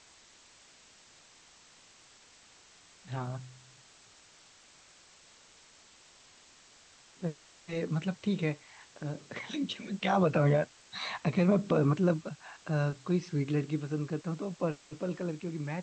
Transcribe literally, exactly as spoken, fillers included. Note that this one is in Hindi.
हाँ। ए, मतलब ठीक है। अ, लेकिन मैं क्या बताऊं यार। अगर मैं प, मतलब अ, कोई स्वीट लड़की पसंद करता हूँ तो पर्पल कलर की होगी। मैं